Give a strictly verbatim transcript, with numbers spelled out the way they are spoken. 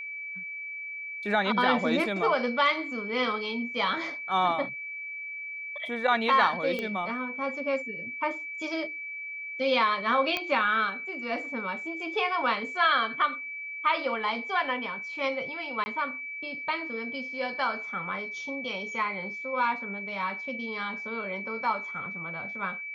就让你啊，直接是染回去吗？我的班主任，我跟你讲。啊，就是让你染回去啊对，吗？然后他最开始他其实对呀，然后我跟你讲啊，最主要是什么？星期天的晚上，他他有来转了两圈的，因为晚上必班主任必须要到场嘛，清点一下人数啊什么的呀，确定啊所有人都到场什么的，是吧？